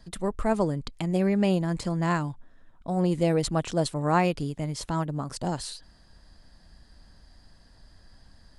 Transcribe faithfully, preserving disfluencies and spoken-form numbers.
were prevalent, and they remain until now, only there is much less variety than is found amongst us.